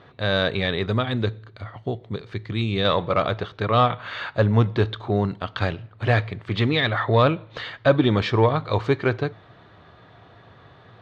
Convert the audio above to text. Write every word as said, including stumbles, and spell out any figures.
آه، يعني إذا ما عندك حقوق فكرية أو براءة اختراع المدة تكون أقل، ولكن في جميع الأحوال أبني مشروعك أو فكرتك